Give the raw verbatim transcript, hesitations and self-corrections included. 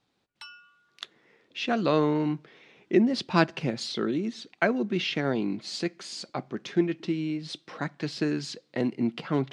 Shalom. In this podcast series, I will be sharing six opportunities, practices, and encounters